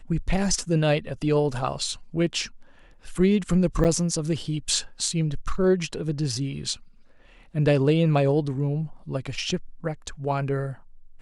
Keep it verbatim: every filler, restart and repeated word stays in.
We passed the night at the old house, which, freed from the presence of the Heaps, seemed purged of a disease, and I lay in my old room like a shipwrecked wanderer,